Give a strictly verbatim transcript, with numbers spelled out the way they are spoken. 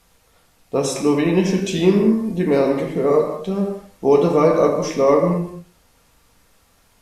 Das slowenische Team, dem er angehörte, wurde weit abgeschlagen.